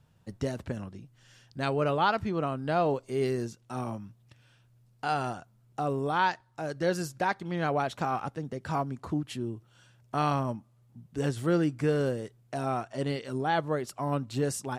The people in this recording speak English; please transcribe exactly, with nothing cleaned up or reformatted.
a death penalty. Now, what a lot of people don't know is um, uh, a lot. Uh, there's this documentary I watched called, I think they call me Kuchu. Um, that's really good. Uh, and it elaborates on just like